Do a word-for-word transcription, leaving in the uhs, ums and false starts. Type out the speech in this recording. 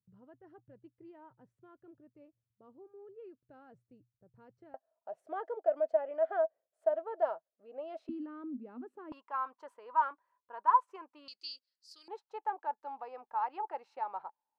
भवतः प्रतिक्रिया अस्माकं कृते बहुमूल्ययुक्ता अस्ति, तथा च अस्माकं कर्मचारिणः सर्वदा विनयशीलां व्यावसायिकां च सेवां प्रदास्यन्ति इति सुनिश्चितं कर्तुं वयं कार्यं करिष्यामः।